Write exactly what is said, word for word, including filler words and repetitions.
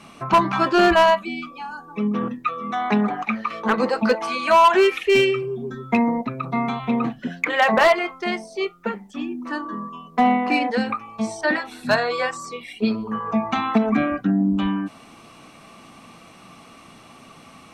Pampre de la vigne, un bout de cotillon les filles. La belle était si petite qu'une seule feuille a suffi.